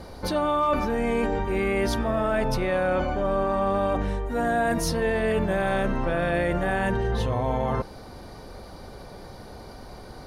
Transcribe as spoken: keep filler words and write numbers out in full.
Something is mightier than sin and pain and sorrow.